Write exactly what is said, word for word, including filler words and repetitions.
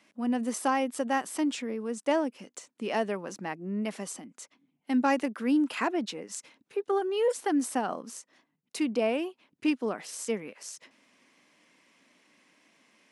One of the sides of that century was delicate, the other was magnificent. And by the green cabbages, people amused themselves. Today, people are serious.